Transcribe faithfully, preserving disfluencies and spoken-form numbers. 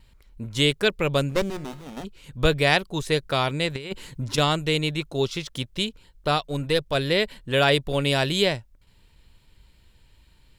जेकर प्रबंधन ने मिगी बगैर कुसै कारणै दे जान देने दी कोशश कीती तां उं'दे पल्लै लड़ाई पौने आह्‌ली ऐ।